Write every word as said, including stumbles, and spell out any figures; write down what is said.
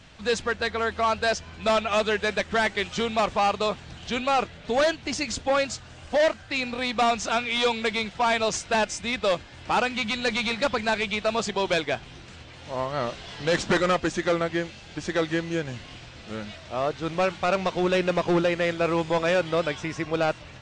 This particular contest, none other than the Kraken, Junmar Fardo. Junmar, twenty-six points, fourteen rebounds ang iyong naging final stats dito. Parang gigil na gigil ka pag nakikita mo si Bo Belga. Oo nga, na-expect ko na physical na game, physical game yun eh. Yeah. Uh, Junmar, parang makulay na makulay na yung laro mo ngayon, no? Nagsisimula